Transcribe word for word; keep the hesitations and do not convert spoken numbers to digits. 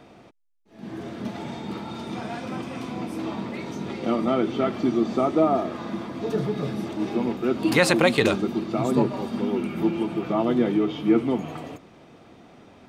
Evo najveće akcije do sada. Gdje se prekida? Zakucavanje posle ovog duplog dodavanja još jednom.